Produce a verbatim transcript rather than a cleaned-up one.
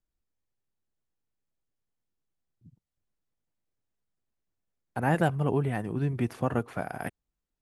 انا قاعد عمال اقول يعني اودين بيتفرج فاكيد